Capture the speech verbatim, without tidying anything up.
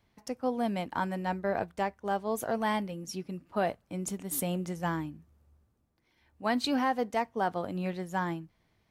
practical limit on the number of deck levels or landings you can put into the same design. Once you have a deck level in your design,